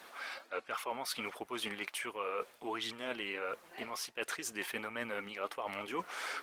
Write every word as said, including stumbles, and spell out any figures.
euh, Performance qui nous propose une lecture euh, originale et euh, émancipatrice des phénomènes migratoires mondiaux,